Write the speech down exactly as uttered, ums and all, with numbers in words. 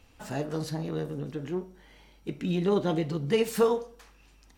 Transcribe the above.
vingt-cinq, et puis l'autre avait d'autres défauts.